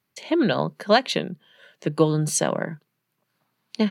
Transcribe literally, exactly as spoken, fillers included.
hymnal collection, the Golden Sower. Yeah,